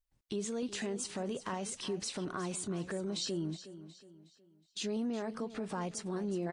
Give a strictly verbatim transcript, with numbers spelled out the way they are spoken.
Easily transfer the ice cubes from Ice Maker machine. Dream Miracle provides one year